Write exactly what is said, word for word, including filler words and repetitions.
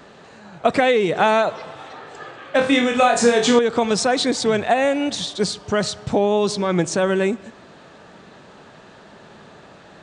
Okay, uh, if you would like to draw your conversations to an end, just press pause momentarily.